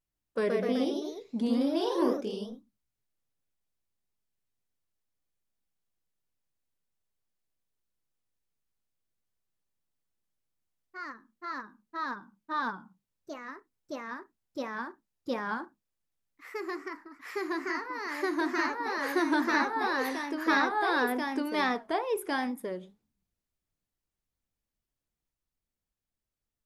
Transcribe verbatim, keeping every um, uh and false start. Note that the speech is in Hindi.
पर भी गीली नहीं होती। हाँ हाँ हाँ हाँ। क्या क्या क्या क्या? तुम्हें आता है इसका आंसर?